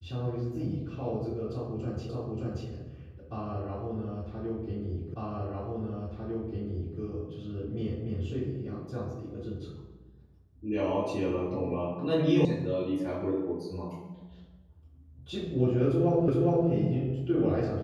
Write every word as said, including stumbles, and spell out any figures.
相当于是自己靠这个照顾赚钱，照顾赚钱。啊、呃，然后呢，他就给你啊、呃，然后呢，他就给你一个就是免免税的一样这样子的一个政策。了解了，懂了。那你有选择理财或者投资吗？其实我觉得这方面这方面已经对我来讲